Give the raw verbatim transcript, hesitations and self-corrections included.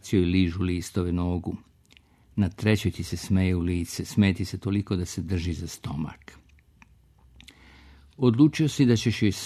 joj ližu listove nogu. Na trećoj ti se smeje u lice, smeje ti se toliko da se drži za stomak. Odlučio si da ćeš joj